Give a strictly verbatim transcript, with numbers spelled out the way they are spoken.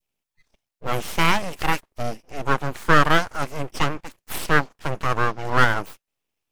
Mae lle i gredu ei fod yn chwarae ag injan bitsio pan gafodd ei ladd.